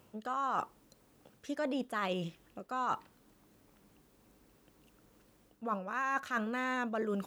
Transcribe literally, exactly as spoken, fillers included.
ก็พี่ก็ดีใจแล้วก็หวังว่าครั้งหน้าบอลลูน